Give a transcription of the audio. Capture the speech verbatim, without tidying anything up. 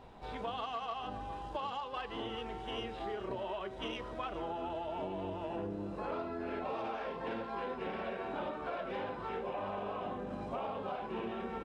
Половинки широких ворот. Раскрывайте теперь нам доверчиво половинки.